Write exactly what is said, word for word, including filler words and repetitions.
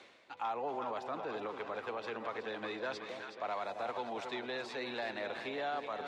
Algo, bueno, bastante de lo que parece va a ser un paquete de medidas para abaratar combustibles y la energía a partir